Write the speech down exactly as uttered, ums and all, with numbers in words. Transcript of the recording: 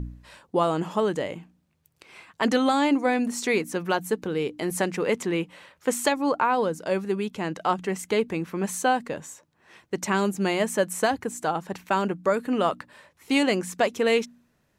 while on holiday. And a lion roamed the streets of Vladsipoli in central Italy for several hours over the weekend after escaping from a circus. The town's mayor said circus staff had found a broken lock, fueling speculation